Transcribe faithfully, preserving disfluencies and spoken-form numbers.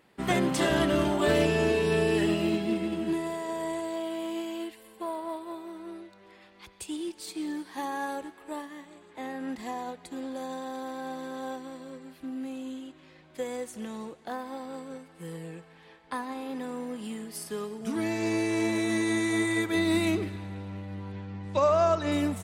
Then turn away. Nightfall, I teach you how to cry and how to love me. There's no other, I know you so well. Dreaming, falling